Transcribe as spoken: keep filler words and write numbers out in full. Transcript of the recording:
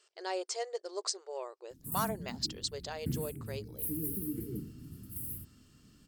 and I attended the Luxembourg with modern masters, which I enjoyed greatly.